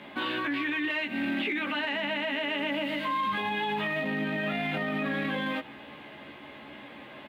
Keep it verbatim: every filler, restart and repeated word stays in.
je les tuerai.